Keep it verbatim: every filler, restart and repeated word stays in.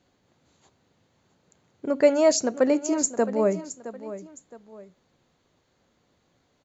ну конечно полетим с тобой